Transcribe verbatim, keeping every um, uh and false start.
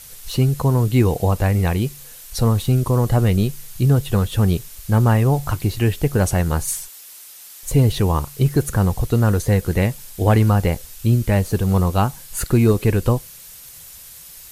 信仰の義をお与えになり、その信仰のために命の書に名前を書き記してくださいます。聖書はいくつかの異なる聖句で終わりまで忍耐する者が救いを受けると